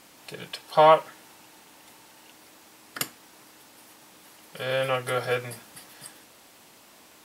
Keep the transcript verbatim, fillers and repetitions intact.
get it to pop. And I'll go ahead and